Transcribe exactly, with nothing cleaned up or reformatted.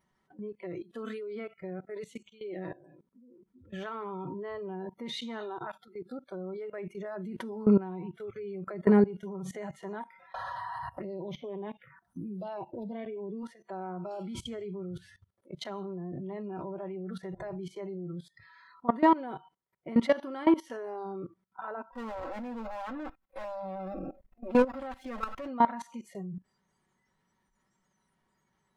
Nik iturri horiek bereziki Jean nen tesian hartu ditut, horiek baitira ditugun iturri ukaiten alditugun zehatzenak, osoenak, ba obrari buruz eta ba biziari buruz, etxaun nen obrari buruz eta biziari buruz. Ordean, entxeatu naiz, halako aniduan, geografia baten marrazkitzen.